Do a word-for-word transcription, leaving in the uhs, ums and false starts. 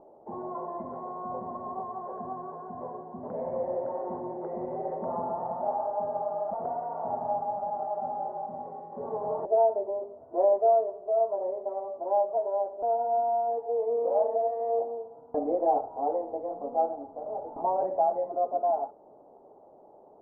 మీద ఆలయం దగ్గర ప్రసాదం ఇస్తారు. అమ్మవారి ఆలయం లోపల